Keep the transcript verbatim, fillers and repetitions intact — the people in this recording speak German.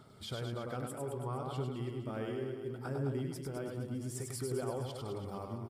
scheinbar ganz automatisch und nebenbei in allen Lebensbereichen diese sexuelle Ausstrahlung haben.